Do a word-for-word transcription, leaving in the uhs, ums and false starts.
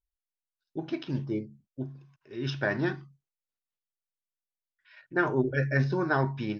O que é quinta? O- Espanha? Não, o- a, a zona alpina